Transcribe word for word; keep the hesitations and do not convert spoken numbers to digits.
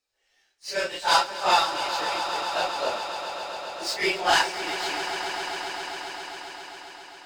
So the top of the file name is upload. The screen will ask you to choose